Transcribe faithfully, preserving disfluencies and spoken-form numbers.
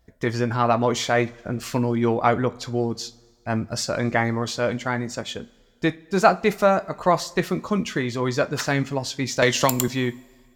and how that might shape and funnel your outlook towards um, a certain game or a certain training session. Did, does that differ across different countries, or is that the same philosophy stayed strong with you